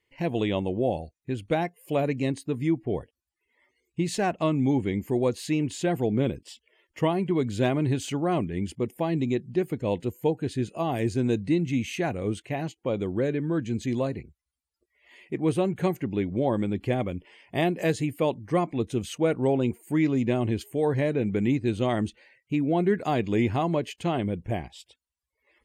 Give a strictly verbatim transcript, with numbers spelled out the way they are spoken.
heavily on the wall, his back flat against the viewport. He sat unmoving for what seemed several minutes, trying to examine his surroundings but finding it difficult to focus his eyes in the dingy shadows cast by the red emergency lighting. It was uncomfortably warm in the cabin, and as he felt droplets of sweat rolling freely down his forehead and beneath his arms, he wondered idly how much time had passed.